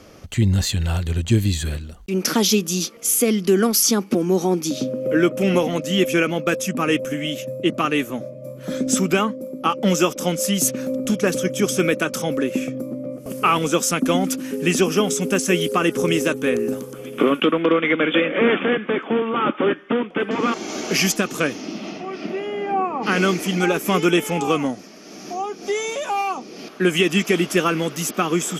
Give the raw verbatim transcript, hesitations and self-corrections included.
national de l'audiovisuel. Une tragédie, celle de l'ancien pont Morandi. Le pont Morandi est violemment battu par les pluies et par les vents. Soudain, à onze heures trente-six, toute la structure se met à trembler. À onze heures cinquante, les urgences sont assaillies par les premiers appels. Juste après, un homme filme la fin de l'effondrement. Le viaduc a littéralement disparu sous